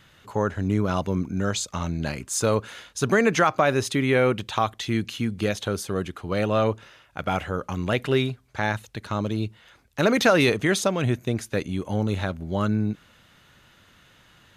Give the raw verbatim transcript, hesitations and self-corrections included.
record her new album, Nurse on Nights. So Sabrina dropped by the studio to talk to Q guest host Saroja Coelho about her unlikely path to comedy. And let me tell you, if you're someone who thinks that you only have one